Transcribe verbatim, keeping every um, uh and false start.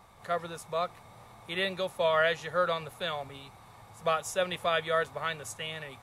cover this buck. He didn't go far, as you heard on the film. He was about seventy-five yards behind the stand, and he